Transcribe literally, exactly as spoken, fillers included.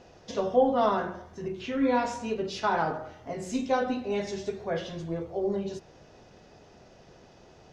to hold on to the curiosity of a child and seek out the answers to questions we have only just